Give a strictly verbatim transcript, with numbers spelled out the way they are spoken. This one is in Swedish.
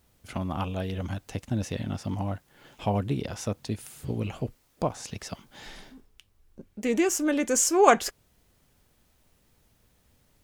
från alla i de här tecknade serierna som har, har det. Så att vi får väl hoppas liksom. Det är det som är lite svårt.